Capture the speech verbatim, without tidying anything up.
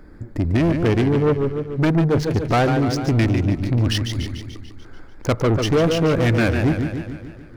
Τη νέα περίοδο, μένοντας και πάλι στην ελληνική μουσική, θα παρουσιάσω ένα δίκτυο